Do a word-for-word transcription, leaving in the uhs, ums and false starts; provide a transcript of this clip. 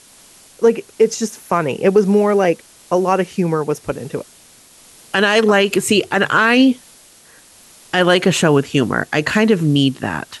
like, it's just funny. It was more like a lot of humor was put into it. And I like, see, and I, I like a show with humor. I kind of need that.